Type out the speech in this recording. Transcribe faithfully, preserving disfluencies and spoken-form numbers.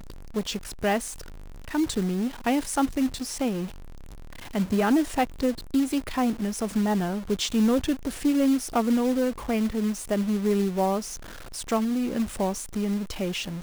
which expressed, "Come to me, I have something to say," and the unaffected, easy kindness of manner which denoted the feelings of an older acquaintance than he really was, strongly enforced the invitation.